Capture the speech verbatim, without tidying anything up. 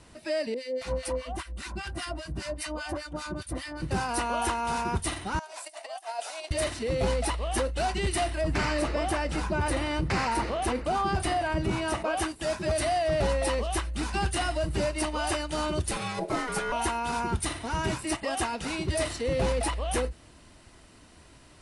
Feliz, enquanto você de uma demora senta. Mas se tentar vir deixar, eu tô de G três anos e fecha de quarenta. Vem com a beiradinha pra tu ser feliz, enquanto você de uma demora senta. Mas se tentar vir deixar, eu